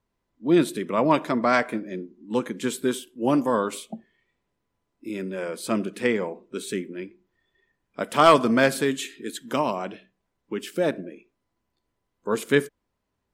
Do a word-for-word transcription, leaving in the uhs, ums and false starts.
Wednesday, but I want to come back and, and look at just this one verse in uh, some detail this evening. I've titled the message, It's God Which Fed Me. Verse fifteen.